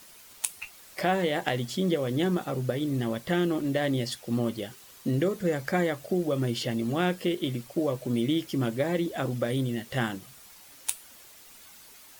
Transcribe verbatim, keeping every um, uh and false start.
Kaya alichinja wanyama arobaini na watano ndani ya siku moja. Ndoto ya Kaya kubwa maishani mwake ilikuwa kumiliki magari arobaini na tano.